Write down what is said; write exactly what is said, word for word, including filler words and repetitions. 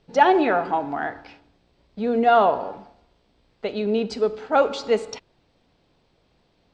done your homework, you know that you need to approach this